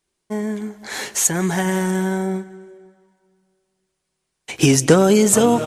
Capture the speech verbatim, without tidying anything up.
Somehow his door is open.